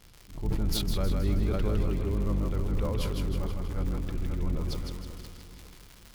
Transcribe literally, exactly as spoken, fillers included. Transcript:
Koblenz bleibt wegen der tollen Region, weil man da gute Ausflüge machen kann und die Region dazu.